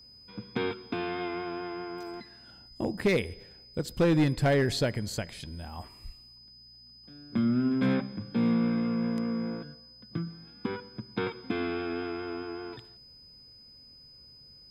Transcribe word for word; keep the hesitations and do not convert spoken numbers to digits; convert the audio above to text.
Okay, let's play the entire second section now.